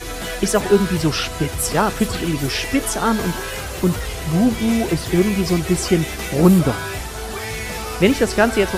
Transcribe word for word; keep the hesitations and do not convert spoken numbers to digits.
ist auch irgendwie so spitz, ja, fühlt sich irgendwie so spitz an und, und Bubu ist irgendwie so ein bisschen runder. Wenn ich das Ganze jetzt